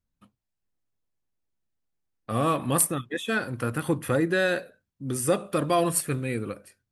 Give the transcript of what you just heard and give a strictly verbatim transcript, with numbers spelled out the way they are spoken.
اه، مصنع يا باشا انت هتاخد فايدة بالظبط اربعة ونص في المية دلوقتي.